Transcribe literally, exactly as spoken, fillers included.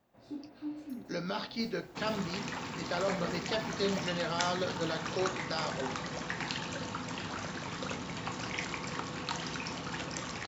Le marquis de Cambie est alors nommé capitaine général de la Côte d'Arles.